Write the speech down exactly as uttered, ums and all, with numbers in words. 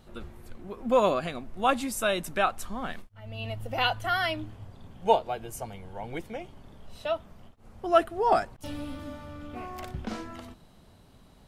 The, whoa, hang on. Why'd you say it's about time? I mean, it's about time. What, like there's something wrong with me? Sure. Well, like what?